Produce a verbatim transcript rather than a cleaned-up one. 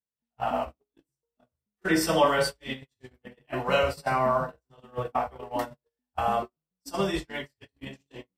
Uh, it's a pretty similar recipe to make an amaretto sour. It's another really popular one. Um, some of these drinks get to be interesting